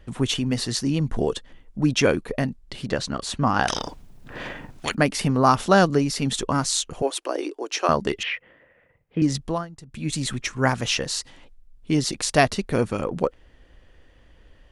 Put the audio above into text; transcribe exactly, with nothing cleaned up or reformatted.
of which he misses the import. We joke, and he does not smile. What makes him laugh loudly seems to us horseplay or childish. He is blind to beauties which ravish us. He is ecstatic over what